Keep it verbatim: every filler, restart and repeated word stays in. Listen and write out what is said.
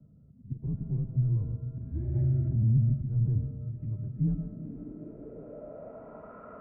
Για πρώτη φορά στην Ελλάδα. Του Μουνίτσι Πιζαντέλη. Σκηνοθεσία